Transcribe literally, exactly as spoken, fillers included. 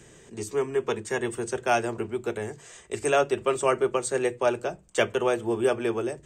जिसमें हमने परीक्षा रिफ्रेशर का आज हम रिव्यू कर रहे हैं। इसके अलावा तिरपन शॉर्ट पेपर्स है लेखपाल का चैप्टर वाइज, वो भी अवेलेबल है।